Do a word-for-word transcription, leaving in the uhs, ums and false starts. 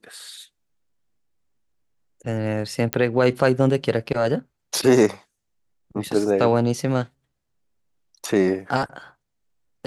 pues, tener siempre wifi donde quiera que vaya. Sí, Uy, esa está internet. buenísima. Sí. Ah,